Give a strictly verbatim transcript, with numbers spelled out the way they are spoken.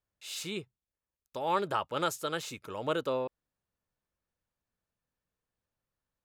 शी, तोंड धांपनासतना शिंकलो मरे तो.